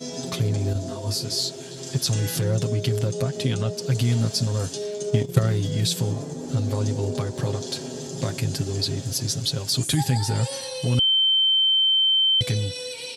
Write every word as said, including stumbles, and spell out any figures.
cleaning and analysis, it's only fair that we give that back to you. And that, again, that's another very useful and valuable byproduct back into those agencies themselves. So two things there. One, you can